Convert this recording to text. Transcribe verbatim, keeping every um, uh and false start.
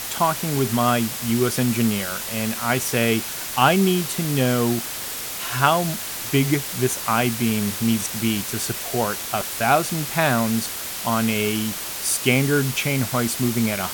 talking with my U S engineer and I say, I need to know how big this I-beam needs to be to support a thousand pounds on a standard chain hoist moving at a